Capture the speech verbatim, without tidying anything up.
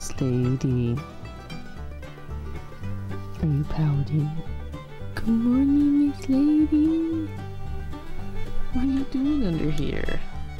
Lady. Are you pouting? Good morning, Miss Lady. What are you doing under here?